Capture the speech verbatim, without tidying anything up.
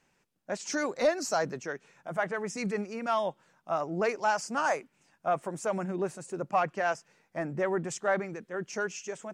That's true inside the church. In fact, I received an email uh, late last night uh, from someone who listens to the podcast, and they were describing that their church just went